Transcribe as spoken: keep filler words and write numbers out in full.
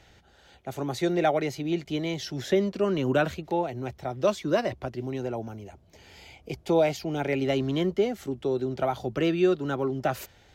La formación de la Guardia Civil tiene su centro neurálgico en nuestras dos ciudades, patrimonio de la humanidad. Esto es una realidad inminente, fruto de un trabajo previo, de una voluntad